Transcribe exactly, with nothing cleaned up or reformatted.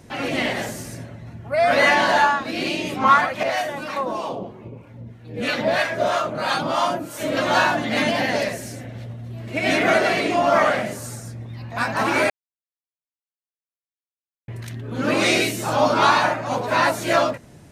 Rela B. Marquez Nicole. Gilberto Ramon Silva Menendez. Kimberly Morris. Luis Omar Ocasio